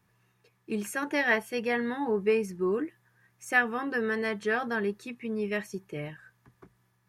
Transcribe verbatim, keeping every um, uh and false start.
Il s'intéresse également au baseball, servant de manager dans l'équipe universitaire.